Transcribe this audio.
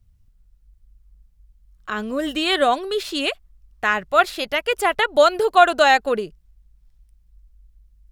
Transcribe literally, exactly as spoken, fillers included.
আঙুল দিয়ে রং মিশিয়ে তারপর সেটাকে চাটা বন্ধ করো দয়া করে।